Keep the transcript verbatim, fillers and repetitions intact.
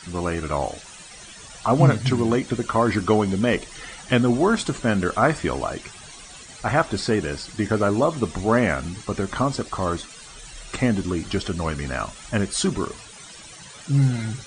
relate at all. I want mm-hmm. it to relate to the cars you're going to make. And the worst offender, I feel like, I have to say this, because I love the brand, but their concept cars, candidly, just annoy me now. And it's Subaru. Mm.